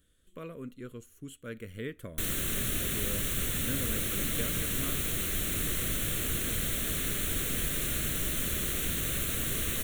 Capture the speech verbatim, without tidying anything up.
Fußballer und ihre Fußballgehälter. Also, ne, wenn man jetzt den Kern jetzt macht.